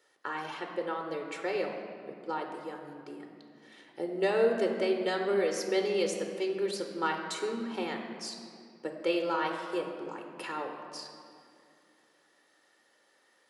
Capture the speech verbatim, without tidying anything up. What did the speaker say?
"I have been on their trail," replied the young Indian, "and know that they number as many as the fingers of my two hands, but they lie hid like cowards."